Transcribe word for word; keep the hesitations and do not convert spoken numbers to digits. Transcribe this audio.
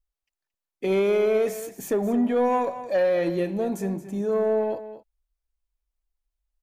Es, según yo, eh, yendo en sentido